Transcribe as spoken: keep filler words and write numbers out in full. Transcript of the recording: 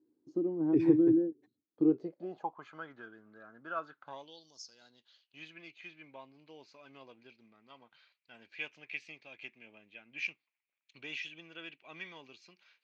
Tasarım hem de böyle pratikliği çok hoşuma gidiyor benim de yani. Birazcık pahalı olmasa yani yüz bin iki yüz bin bandında olsa Ami alabilirdim ben de ama yani fiyatını kesinlikle hak etmiyor bence. Yani düşün beş yüz bin lira verip Ami mi alırsın